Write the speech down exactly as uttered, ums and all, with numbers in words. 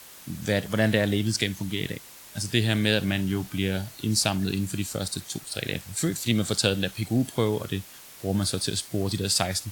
hvad, hvordan det er, at lægevidenskaben fungerer i dag. Altså det her med, at man jo bliver indsamlet inden for de første to til tre dage for født, fordi man får taget den der P K U-prøve, og det bruger man så til at spore de der seksten